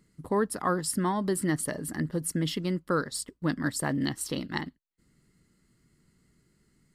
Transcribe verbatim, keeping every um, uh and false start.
Courts are small businesses and puts Michigan first, Whitmer said in a statement.